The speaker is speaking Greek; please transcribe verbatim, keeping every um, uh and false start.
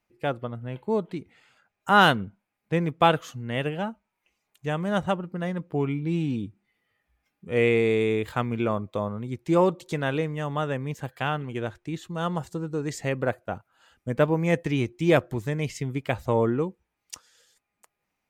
του Παναθηναϊκού, ότι αν δεν υπάρξουν έργα, για μένα θα έπρεπε να είναι πολύ ε, χαμηλών τόνων. Γιατί ό,τι και να λέει μια ομάδα εμείς θα κάνουμε και θα χτίσουμε, άμα αυτό δεν το δεις έμπρακτα, μετά από μια τριετία που δεν έχει συμβεί καθόλου,